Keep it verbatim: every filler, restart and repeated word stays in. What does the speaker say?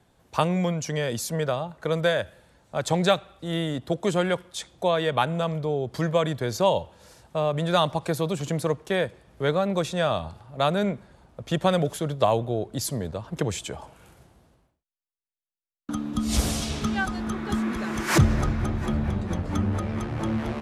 방문 중에 있습니다. 그런데 정작 이 도쿄전력 측과의 만남도 불발이 돼서 민주당 안팎에서도 조심스럽게 왜 간 것이냐라는 비판의 목소리도 나오고 있습니다. 함께 보시죠.